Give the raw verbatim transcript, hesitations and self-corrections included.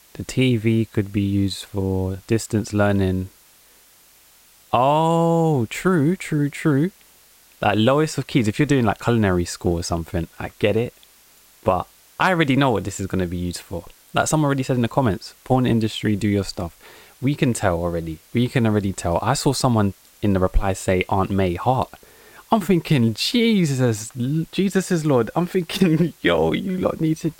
The T V could be used for distance learning. Oh, true, true, true. Like lowest of keys. If you're doing like culinary school or something, I get it. But I already know what this is going to be used for. Like someone already said in the comments, porn industry, do your stuff. We can tell already. We can already tell. I saw someone in the reply say Aunt May Hart. I'm thinking, Jesus, Jesus is Lord. I'm thinking, yo, you lot need to